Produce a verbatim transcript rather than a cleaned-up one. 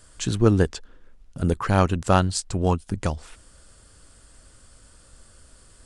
torches were lit, and the crowd advanced towards the gulf.